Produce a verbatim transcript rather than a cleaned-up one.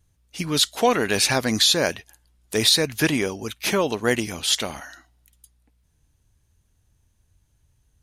He was quoted as having said, "They said video would kill the radio star."